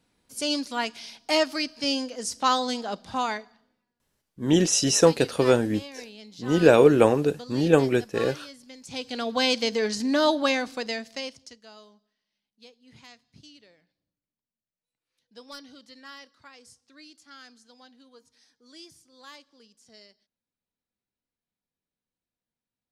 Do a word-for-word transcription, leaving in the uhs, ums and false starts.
It seems like everything is falling apart. mille six cent quatre-vingt-huit. Ni la Hollande, ni l'Angleterre the one who denied Christ three times, the one who was least likely to